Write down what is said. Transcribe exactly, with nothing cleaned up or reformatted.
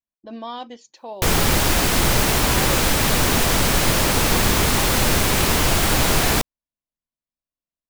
The mob is told.